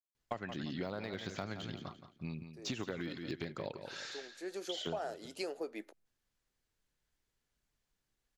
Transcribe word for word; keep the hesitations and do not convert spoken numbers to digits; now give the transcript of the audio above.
二分之一，原来那个是三分之一嘛，嗯，技术概率也变高了。总之就是换一定会比